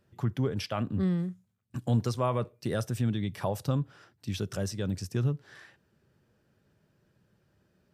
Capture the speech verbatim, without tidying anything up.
Kultur entstanden. Mhm. Und das war aber die erste Firma, die wir gekauft haben, die seit dreißig Jahren existiert hat.